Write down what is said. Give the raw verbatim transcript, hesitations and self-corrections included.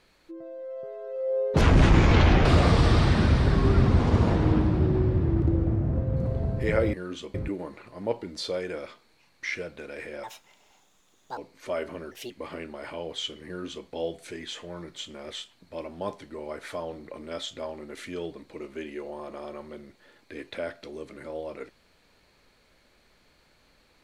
Hey, how you doing? I'm up inside a shed that I have about five hundred feet behind my house, and here's a bald-faced hornet's nest. About a month ago I found a nest down in the field and put a video on on them, and they attacked the living hell out of it.